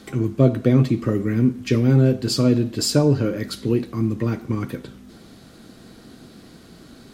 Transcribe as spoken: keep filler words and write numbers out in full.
of a bug bounty program, Joanna decided to sell her exploit on the black market.